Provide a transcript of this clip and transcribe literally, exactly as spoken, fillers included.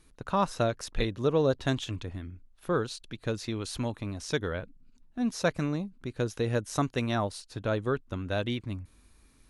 The Cossacks paid little attention to him, first because he was smoking a cigarette, and secondly because they had something else to divert them that evening.